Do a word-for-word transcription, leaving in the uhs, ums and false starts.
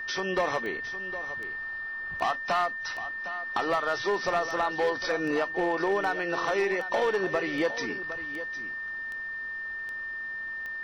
সুন্দর হবে সুন্দর হবে অর্থাৎ আল্লাহ রাসূল সাল্লাল্লাহু আলাইহি ওয়াসাল্লাম বলছেন ইয়াকুলুনা মিন খায়রি কওলিল বারিয়াতি